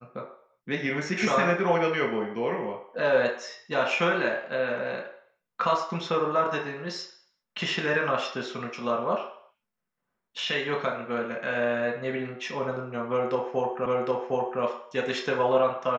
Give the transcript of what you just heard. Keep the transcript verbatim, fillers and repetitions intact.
Ve yirmi sekiz Şu senedir an... oynanıyor bu oyun, doğru mu? Evet. Ya şöyle, e, custom server'lar dediğimiz kişilerin açtığı sunucular var. Şey yok hani böyle, e, ne bileyim hiç oynadım bilmiyorum, World of Warcraft, World of Warcraft ya da işte Valorant